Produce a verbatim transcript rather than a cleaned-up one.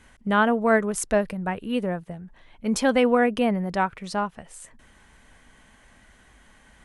Not a word was spoken by either of them until they were again in the doctor's office.